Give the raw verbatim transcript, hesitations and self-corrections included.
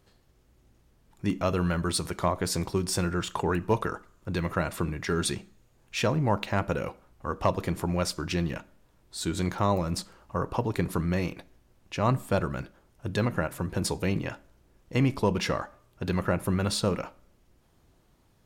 The other members of the caucus include Senators Cory Booker, a Democrat from New Jersey, Shelley Moore Capito, a Republican from West Virginia, Susan Collins, a Republican from Maine, John Fetterman, a Democrat from Pennsylvania, Amy Klobuchar, a Democrat from Minnesota.